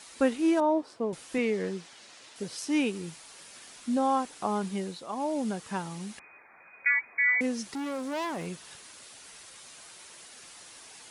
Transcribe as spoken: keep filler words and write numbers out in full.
but he also feared the sea, not on his own account, his dear wife.